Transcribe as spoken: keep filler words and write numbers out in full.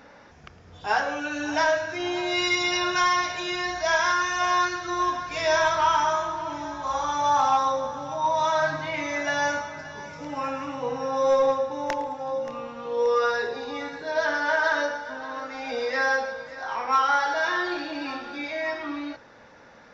الذين إذا ذكر الله وجلت قلوبهم وإذا تليت عليهم